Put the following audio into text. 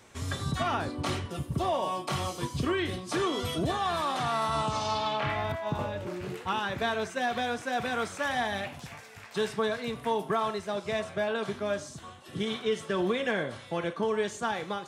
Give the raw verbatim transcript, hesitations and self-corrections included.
Five, four, three, two, one. Alright, battle set, battle set, battle set. Just for your info, Brown is our guest battler because he is the winner for the Korea side. Mark